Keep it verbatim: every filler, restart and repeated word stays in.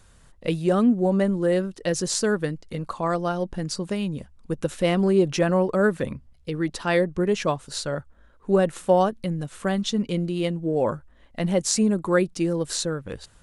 A young woman lived as a servant in Carlisle, Pennsylvania, with the family of General Irving, a retired British officer who had fought in the French and Indian War and had seen a great deal of service.